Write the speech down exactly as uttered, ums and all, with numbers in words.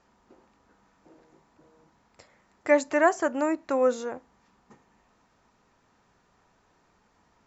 каждый раз одно и тоже